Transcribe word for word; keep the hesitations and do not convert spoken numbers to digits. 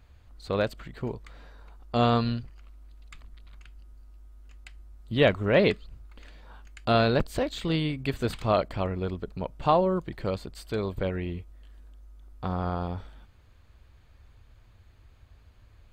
So that's pretty cool. Um, yeah, great. Uh, let's actually give this car a little bit more power, because it's still very... Uh,